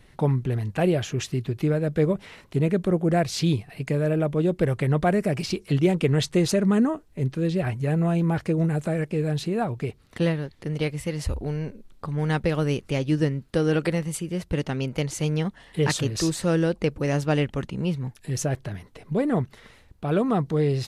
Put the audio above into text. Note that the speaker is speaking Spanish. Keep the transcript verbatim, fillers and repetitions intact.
complementaria, sustitutiva de apego, tiene que procurar, sí, hay que dar el apoyo, pero que no parezca que sí, el día en que no esté ese hermano, entonces ya, ya no hay más que un ataque de ansiedad, ¿o qué? Claro, tendría que ser eso, un como un apego de te ayudo en todo lo que necesites, pero también te enseño eso a que es. Tú solo te puedas valer por ti mismo. Exactamente. Bueno, Paloma, pues